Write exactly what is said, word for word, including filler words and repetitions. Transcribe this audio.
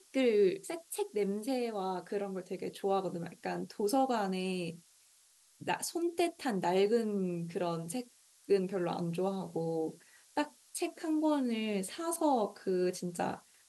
그 새 책 냄새와 그런 걸 되게 좋아하거든요. 약간 도서관에 나 손때탄 낡은 그런 책은 별로 안 좋아하고 딱 책 한 권을 사서 그 진짜